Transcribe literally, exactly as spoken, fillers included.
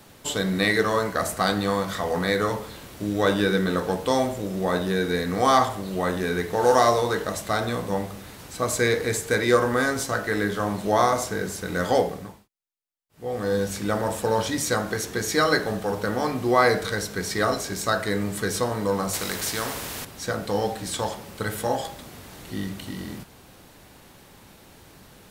En negro, en castaño, en jabonero, Vous de melocotón, vous de noir, vous de colorado, de castaño. Donc ça c'est extérieurement ça que les gens voient, c'est les robes. Non? Bon, et si la morphologie c'est un peu spécial, le comportement doit être spécial, c'est ça que nous faisons dans la sélection. C'est un taureau qui sort très fort, qui, qui